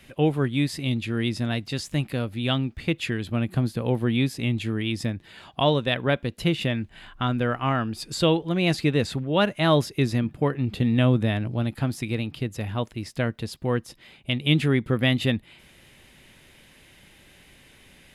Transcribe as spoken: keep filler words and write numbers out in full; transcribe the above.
overuse injuries, and I just think of young pitchers when it comes to overuse injuries and all of that repetition on their arms. So let me ask you this. What else is important to know then when it comes to getting kids a healthy start to sports and injury prevention?